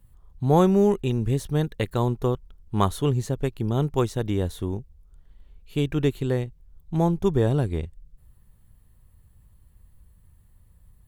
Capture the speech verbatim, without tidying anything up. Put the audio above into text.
মই মোৰ ইনভেষ্টমেণ্ট একাউণ্টত মাচুল হিচাপে কিমান পইচা দি আছোঁ সেইটো দেখিলে মনটো বেয়া লাগে।